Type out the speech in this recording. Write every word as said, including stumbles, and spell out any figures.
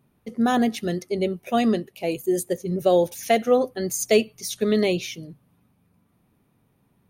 It provided management in employment cases that involved federal and state discrimination.